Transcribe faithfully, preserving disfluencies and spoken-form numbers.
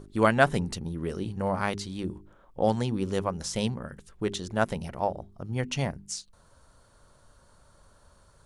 You are nothing to me, really, nor I to you. Only we live on the same earth, which is nothing at all, a mere chance.